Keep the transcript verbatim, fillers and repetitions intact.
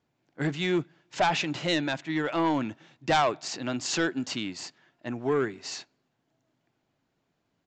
Or have you fashioned him after your own doubts and uncertainties and worries?